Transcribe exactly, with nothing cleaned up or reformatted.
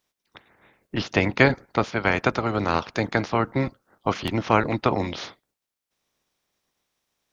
Ich denke, dass wir weiter darüber nachdenken sollten, auf jeden Fall unter uns.